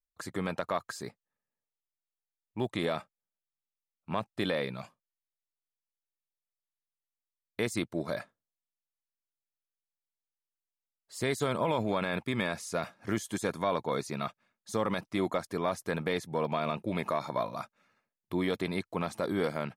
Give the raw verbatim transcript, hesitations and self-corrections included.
kaksikymmentäkaksi. Lukija Matti Leino. Esipuhe. Seisoin olohuoneen pimeässä, rystyset valkoisina, sormet tiukasti lasten baseballmailan kumikahvalla. Tuijotin ikkunasta yöhön,